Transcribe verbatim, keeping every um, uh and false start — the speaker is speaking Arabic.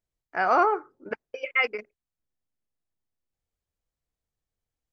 اه، ده اي حاجة.